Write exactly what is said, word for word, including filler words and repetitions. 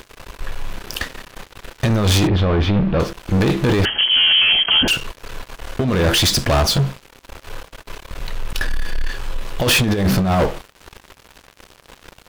En dan zie, zal je zien dat weekbericht om reacties te plaatsen. Als je nu denkt van nou,